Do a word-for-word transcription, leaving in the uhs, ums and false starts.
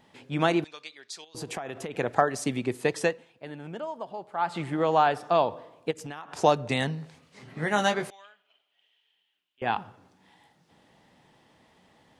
You might even go get your tools to try to take it apart to see if you could fix it. And in the middle of the whole process, you realize, oh, it's not plugged in. You ever done that before? Yeah.